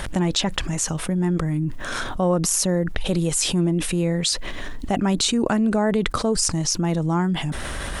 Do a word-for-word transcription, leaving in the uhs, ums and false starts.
Then I checked myself, remembering, oh, absurd, piteous human fears, that my too unguarded closeness might alarm him.